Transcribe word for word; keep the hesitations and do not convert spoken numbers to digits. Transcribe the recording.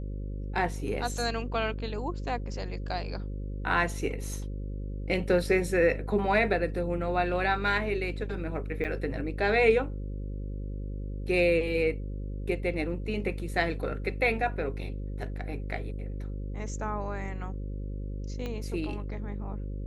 Así A es, tener un color que le guste, a que se le caiga. así es. Entonces, eh, como es, ¿verdad? Entonces uno valora más el hecho de mejor prefiero tener mi cabello que, que tener un tinte, quizás el color que tenga, pero que estar ca- cayendo. Está bueno. Sí, Sí. supongo que es mejor.